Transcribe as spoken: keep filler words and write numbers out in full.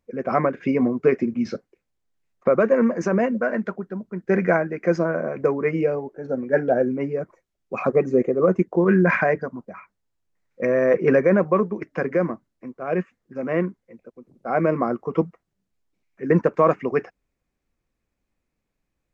اللي اتعمل في منطقه الجيزه. فبدل ما زمان بقى انت كنت ممكن ترجع لكذا دوريه وكذا مجله علميه وحاجات زي كده، دلوقتي كل حاجه متاحه. آه الى جانب برضو الترجمه، انت عارف زمان انت كنت بتتعامل مع الكتب اللي انت بتعرف لغتها.